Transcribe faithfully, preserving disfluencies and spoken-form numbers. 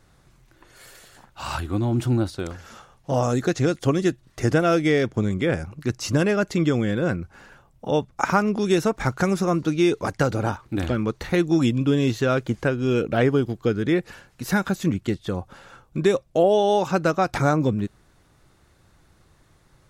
아, 이건 엄청났어요. 어, 그러니까 제가 저는 이제 대단하게 보는 게 그러니까 지난해 같은 경우에는 어, 한국에서 박항서 감독이 왔다더라. 네. 그러니까 뭐 태국, 인도네시아, 기타 그 라이벌 국가들이 생각할 수는 있겠죠. 근데 어 하다가 당한 겁니다.